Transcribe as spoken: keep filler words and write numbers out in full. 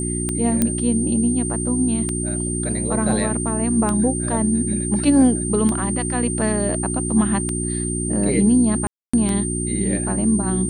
yang Iya. bikin ininya patungnya. Eh, bukan yang Orang lokal ya. luar Palembang bukan. Mungkin belum ada kali pe, apa pemahat eh, Mungkin. ininya patungnya di Iya. Palembang.